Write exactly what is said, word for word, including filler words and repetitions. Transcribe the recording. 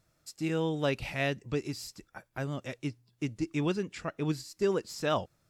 still like had, but it's I don't know it it it wasn't try, it was still itself.